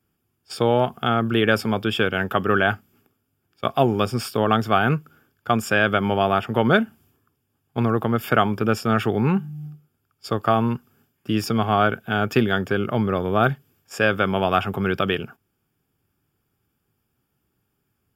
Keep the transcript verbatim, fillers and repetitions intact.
så uh, blir det som at du kjører en kabriolet. Så alle som står langs veien kan se hvem og hva det er som kommer, og når du kommer fram til destinasjonen, så kan de som har uh, tilgang til området der, se hvem og hva det er som kommer ut av bilen.